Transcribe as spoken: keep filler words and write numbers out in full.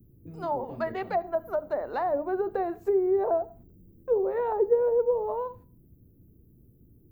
หนูไม่ได้เป็นสเตจแรกหนูเป็นสเตจสี่อะหนูไม่อยากเจอหมอ